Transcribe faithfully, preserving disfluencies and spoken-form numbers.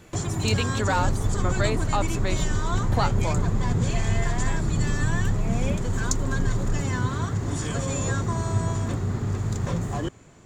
Feeding giraffes from a raised observation platform.